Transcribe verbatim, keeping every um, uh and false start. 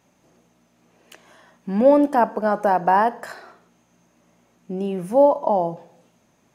Moun ka pran tabak, niveau O.